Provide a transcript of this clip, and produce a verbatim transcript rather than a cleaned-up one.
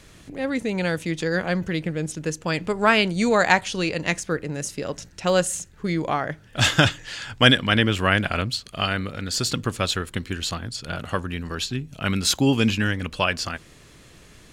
everything in our future. I'm pretty convinced at this point. But Ryan, you are actually an expert in this field. Tell us who you are. my, na- my name is Ryan Adams. I'm an assistant professor of computer science at Harvard University. I'm in the School of Engineering and Applied Science.